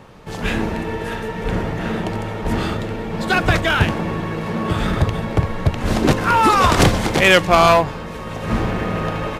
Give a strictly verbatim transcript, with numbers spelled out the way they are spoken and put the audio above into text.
Stop that guy! Hey there, pal.